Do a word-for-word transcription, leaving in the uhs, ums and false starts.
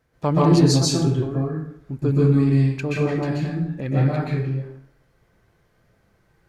Parmi, Parmi les ancêtres de Paul, on peut nommer George Michael et Mark Huggins.